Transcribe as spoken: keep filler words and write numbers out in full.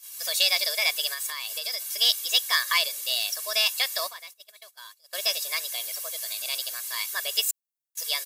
そのシェーダーちょっと歌でやっていきます。はい。で、ちょっと次、移籍感入るんで、そこでちょっとオファー出していきましょうか。ちょっと取りたい選手何人かいるんで、そこちょっとね、狙いに行きます。はい。まあ、ベティス、次やん